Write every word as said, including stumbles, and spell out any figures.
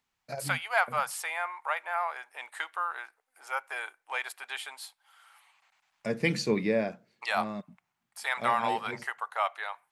Um, so you have uh, Sam right now in Cooper. Is that the latest additions? I think so. Yeah. Yeah. Um, Sam Darnold I, I, and I, Cooper Kupp. Yeah.